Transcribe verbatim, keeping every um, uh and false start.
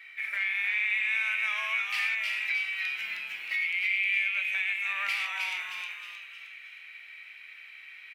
Everything wrong.